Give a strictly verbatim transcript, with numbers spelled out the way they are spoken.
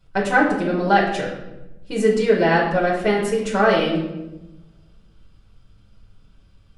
I tried to give him a lecture. He's a dear lad, but I fancy trying.